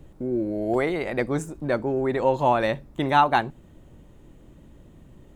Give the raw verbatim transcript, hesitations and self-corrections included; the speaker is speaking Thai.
โอ้ยเดี๋ยวกูเดี๋ยวกูวิดีโอคอลเลยกินข้าวกัน